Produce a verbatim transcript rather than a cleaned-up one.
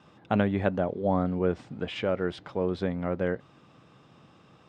I know you had that one with the shutters closing. Are there